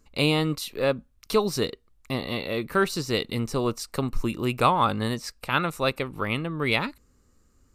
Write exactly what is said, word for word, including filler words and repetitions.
and uh, kills it, and uh, curses it until it's completely gone, and it's kind of like a random react.